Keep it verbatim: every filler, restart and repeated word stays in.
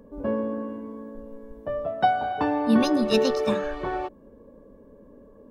夢に出てきた